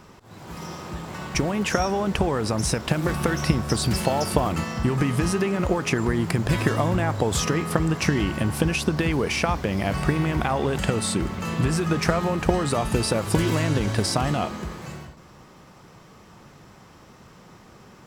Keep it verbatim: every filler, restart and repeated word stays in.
Join Travel and Tours on September thirteenth for some fall fun. You'll be visiting an orchard where you can pick your own apples straight from the tree and finish the day with shopping at Premium Outlet Tosu. Visit the Travel and Tours office at Fleet Landing to sign up.